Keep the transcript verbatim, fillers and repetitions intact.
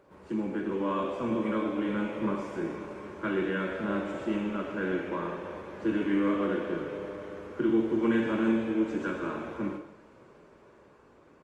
시몬 베드로와 성동이라고 불리는 토마스, 갈릴레아 카나 출신 나타나엘과 제르비와 아르드, 그리고 그분의 다른 두 제자가 함께